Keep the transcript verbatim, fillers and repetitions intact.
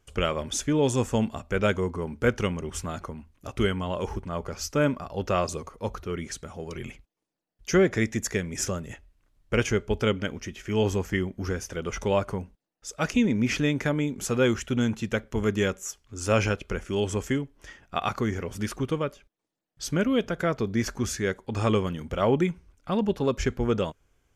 Správam s filozofom a pedagógom Petrom Rusnákom. A tu je malá ochutnávka z tém a otázok, o ktorých sme hovorili. Čo je kritické myslenie? Prečo je potrebné učiť filozofiu už aj stredoškolákov? S akými myšlienkami sa dajú študenti tak povediac zažať pre filozofiu a ako ich rozdiskutovať? Smeruje takáto diskusia k odhaľovaniu pravdy, alebo to lepšie povedal,